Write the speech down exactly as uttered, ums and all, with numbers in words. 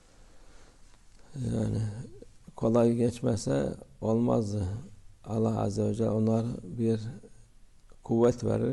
Yani kolay geçmese olmazdı. Allah Azze ve Celle onlara bir kuvvet verir.